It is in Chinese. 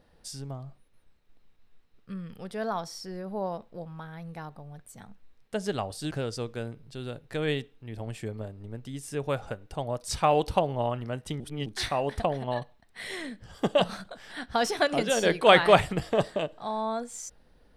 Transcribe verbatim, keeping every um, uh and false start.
师吗？嗯，我觉得老师或我妈应该要跟我讲。但是老师课的时候跟就是各位女同学们，你们第一次会很痛哦，超痛哦，你们听你超痛哦，好像有点奇怪，好像有点怪怪的哦。